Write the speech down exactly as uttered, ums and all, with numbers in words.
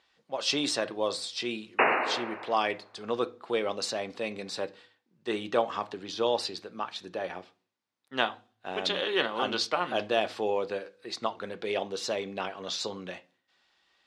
what she said was she she replied to another query on the same thing and said they don't have the resources that Match of the Day have. No, um, which you know, and, understand, and therefore that it's not going to be on the same night on a Sunday.